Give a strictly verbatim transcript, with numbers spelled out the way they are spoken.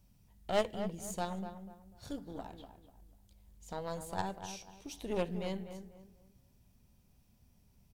a emissão regular. São lançados posteriormente